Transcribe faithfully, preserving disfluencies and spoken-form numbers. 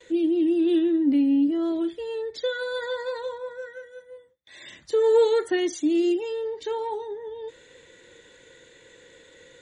心里有印证，住在心中。